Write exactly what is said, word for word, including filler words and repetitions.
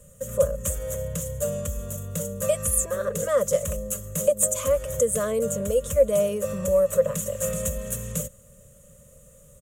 Float. It's not magic. It's tech designed to make your day more productive.